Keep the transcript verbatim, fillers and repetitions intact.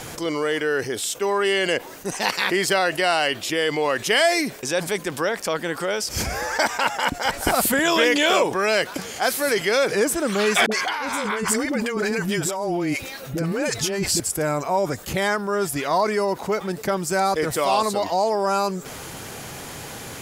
Oakland Raider historian. He's our guy, Jay Moore. Jay? Is that Vic the Brick talking to Chris? Feeling Vic you. The Brick. That's pretty good. Isn't it amazing? Isn't it amazing? We've been doing interviews all week. The minute Jay sits down, all the cameras, the audio equipment comes out. It's They're awesome. All around.